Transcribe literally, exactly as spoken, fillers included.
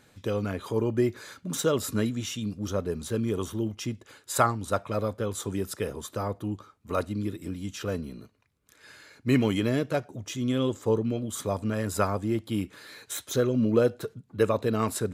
smrtelné choroby musel s nejvyšším úřadem zemi rozloučit sám zakladatel sovětského státu Vladimír Iljič Lenin. Mimo jiné tak učinil formou slavné závěti z přelomu let devatenáct set